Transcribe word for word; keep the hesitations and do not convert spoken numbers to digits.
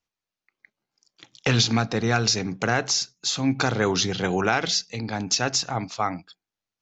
Els materials emprats són carreus irregulars enganxats amb fang.